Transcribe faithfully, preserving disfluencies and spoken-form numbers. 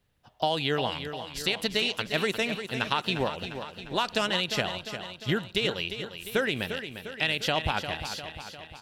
all year long. Stay up to date on everything in the hockey world. Locked On N H L, your daily thirty minute N H L podcast.